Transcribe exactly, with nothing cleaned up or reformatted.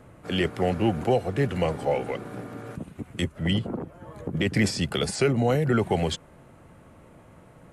les plans d'eau bordés de mangroves. Et puis, des tricycles, seul moyen de locomotion.